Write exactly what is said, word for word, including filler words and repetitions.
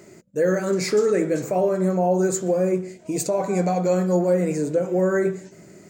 They're unsure. They've been following him all this way. He's talking about going away, and he says, don't worry.